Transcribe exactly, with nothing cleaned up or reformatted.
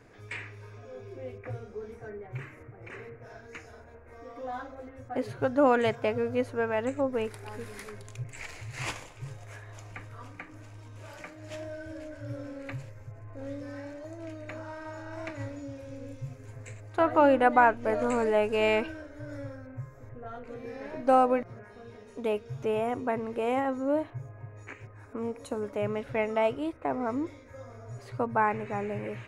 इसको धो लेते हैं क्योंकि इसमें मैंने वो बेक की। तो कोई ना बाद में धो लेंगे। दो मिनट देखते हैं बन गए। अब हम चलते हैं, मेरी फ्रेंड आएगी तब हम इसको बाहर निकालेंगे।